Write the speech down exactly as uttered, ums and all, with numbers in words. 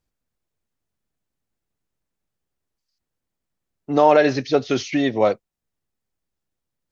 Non, là, les épisodes se suivent, ouais.